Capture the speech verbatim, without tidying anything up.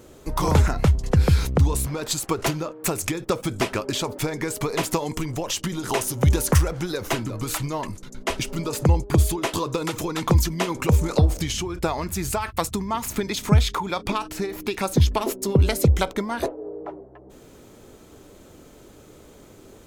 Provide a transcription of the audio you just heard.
Komm, du hast Matches bei Tinder, zahlst Geld dafür, Dicker. Ich hab Fangas bei Insta und bring Wortspiele raus, so wie der Scrabble-Erfinder. Du bist Non, ich bin das Nonplusultra. Deine Freundin kommt zu mir und klopft mir auf die Schulter und sie sagt, was du machst, find ich fresh, cooler Part, heftig, hast den Spaß so lässig platt gemacht.